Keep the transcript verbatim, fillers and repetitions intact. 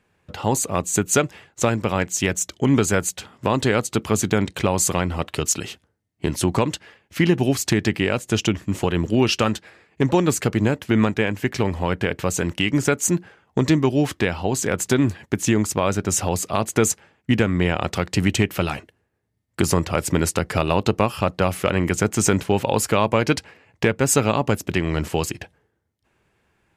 Hausarztsitze seien bereits jetzt unbesetzt, warnte Ärztepräsident Klaus Reinhardt kürzlich. Hinzu kommt, viele berufstätige Ärzte stünden vor dem Ruhestand. Im Bundeskabinett will man der Entwicklung heute etwas entgegensetzen und dem Beruf der Hausärztin bzw. des Hausarztes wieder mehr Attraktivität verleihen. Gesundheitsminister Karl Lauterbach hat dafür einen Gesetzesentwurf ausgearbeitet, der bessere Arbeitsbedingungen vorsieht.